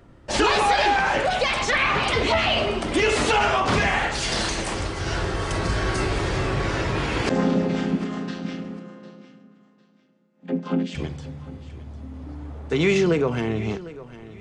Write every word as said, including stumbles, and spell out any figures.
Listen! Get trapped in pain! You son of a bitch! And punishment. They usually go hand in hand.